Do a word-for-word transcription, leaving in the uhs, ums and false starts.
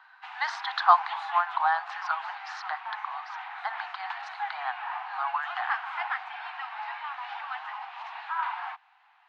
Mister Tulkinghorn glances over his spectacles and begins again lower down.